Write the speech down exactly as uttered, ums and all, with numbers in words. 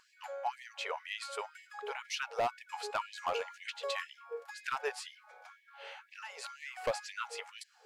Opowiem Ci o miejscu, które przed laty powstało z marzeń właścicieli, z tradycji, ale i z mojej fascynacji własną.